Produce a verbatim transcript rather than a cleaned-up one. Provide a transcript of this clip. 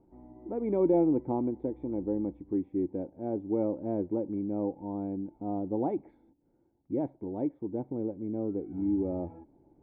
let me know down in the comment section. I very much appreciate that, as well as let me know on uh, the likes. Yes, the likes will definitely let me know that you uh,